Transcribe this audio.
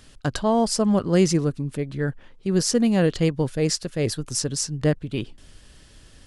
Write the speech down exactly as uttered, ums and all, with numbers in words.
A tall, somewhat lazy-looking figure, he was sitting at a table face-to-face with the citizen deputy.